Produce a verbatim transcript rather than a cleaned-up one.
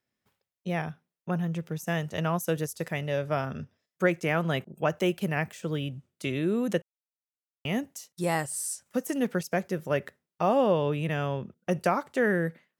Yeah, one hundred percent. And also just to kind of um, break down like what they can actually do that they can't Yes. puts into perspective like, oh, you know, a doctor